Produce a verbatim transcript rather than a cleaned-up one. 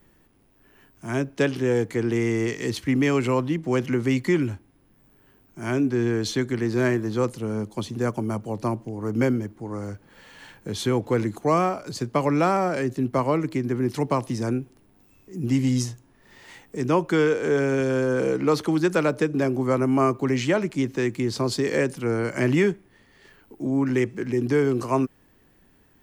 hein, telle qu'elle est exprimée aujourd'hui pour être le véhicule hein, de ce que les uns et les autres considèrent comme important pour eux-mêmes et pour euh, ceux auxquels ils croient. Cette parole-là est une parole qui est devenue trop partisane, une divise. Et donc, euh, lorsque vous êtes à la tête d'un gouvernement collégial qui est, qui est censé être un lieu où les, les deux grandes